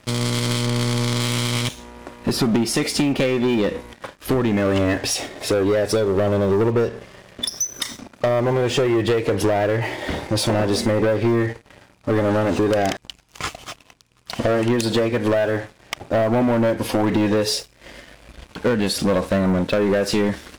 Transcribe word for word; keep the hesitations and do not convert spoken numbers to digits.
This would be sixteen K V at forty milliamps. So yeah, it's overrunning it a little bit. Um, I'm going to show you a Jacob's ladder. This one I just made right here. We're going to run it through that. Alright, here's the Jacob's ladder. Uh, one more note before we do this, or just a little thing I'm going to tell you guys here.